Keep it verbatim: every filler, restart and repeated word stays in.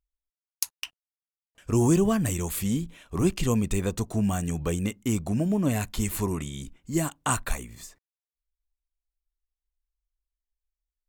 Rũũĩ rwa Nairobi rwĩ kilomita ithatũ kuma nyũmba-inĩ ĩ ngumo mũno ya kĩbũrũri ya Archives.